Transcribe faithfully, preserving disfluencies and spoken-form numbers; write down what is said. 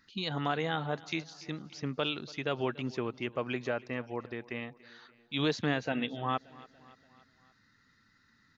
कि हमारे यहाँ हर चीज सिम, सिंपल सीधा वोटिंग से होती है, पब्लिक जाते हैं वोट देते हैं। यूएस में ऐसा नहीं, वहाँ